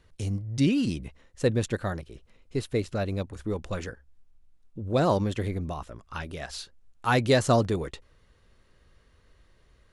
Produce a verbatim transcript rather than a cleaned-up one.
"Indeed," said Mister Carnegie, his face lighting up with real pleasure. "Well, Mister Higginbotham, I guess. I guess I'll do it."